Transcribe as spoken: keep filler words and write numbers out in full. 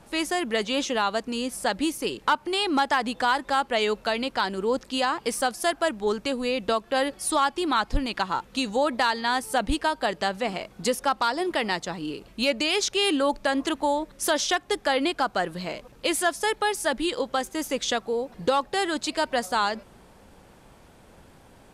Professor Brajesh Rawat ने सभी से अपने मताधिकार का प्रयोग करने का अनुरोध किया। इस अवसर पर बोलते हुए डॉक्टर स्वाति माथुर ने कहा कि वोट डालना सभी का कर्तव्य है, जिसका पालन करना चाहिए। ये देश के लोकतंत्र को सशक्त करने का पर्व है। इस अवसर पर सभी उपस्थित शिक्षकों, डॉक्टर रुचिका प्रसाद,